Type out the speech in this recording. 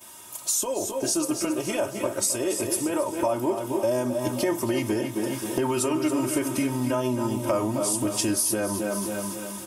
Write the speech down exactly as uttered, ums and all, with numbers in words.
So, this is the printer here. Like I say, it's made out of plywood. Um, it came from eBay. It was one hundred and fifty-nine pounds, which is um,